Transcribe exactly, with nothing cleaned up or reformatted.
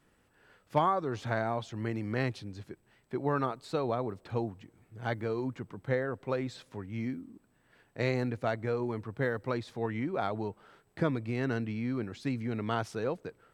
Father's house are many mansions. If it, if it were not so, I would have told you. I go to prepare a place for you. And if I go and prepare a place for you, I will come again unto you and receive you unto myself, that